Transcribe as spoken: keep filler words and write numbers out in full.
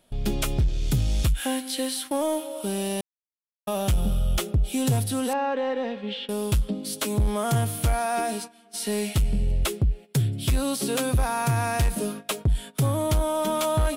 I just won't wait. You laugh too loud at every show. Steal my fries, say you'll survive though. Oh,